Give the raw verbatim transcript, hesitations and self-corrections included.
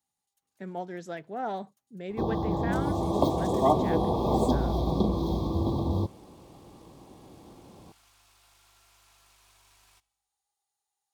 And Mulder's like, well, maybe what they found wasn't a Japanese sub.